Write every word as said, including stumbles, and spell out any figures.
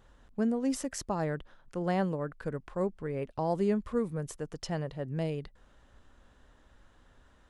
When the lease expired, the landlord could appropriate all the improvements that the tenant had made.